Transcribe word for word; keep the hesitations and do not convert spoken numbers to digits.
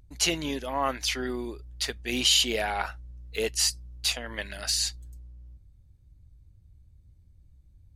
continued on through Tbilisiyah, its terminus.